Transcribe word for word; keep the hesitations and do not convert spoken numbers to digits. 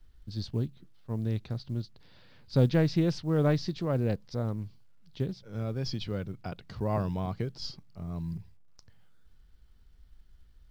this week from their customers. So J C S, where are they situated at, um, Jez? Uh, they're situated at Carrara Markets. Um,